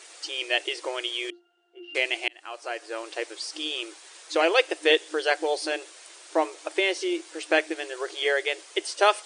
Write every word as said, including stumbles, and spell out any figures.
team that is going to use a Shanahan outside zone type of scheme. So I like the fit for Zach Wilson. From a fantasy perspective in the rookie year, again, it's tough